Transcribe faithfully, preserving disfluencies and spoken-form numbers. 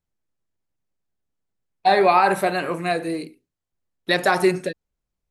ايوه عارف انا الاغنيه دي اللي هي بتاعت انت.